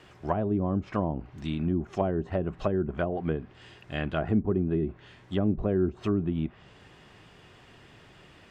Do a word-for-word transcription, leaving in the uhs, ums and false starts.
Riley Armstrong, the new Flyers head of player development, and uh, him putting the young players through the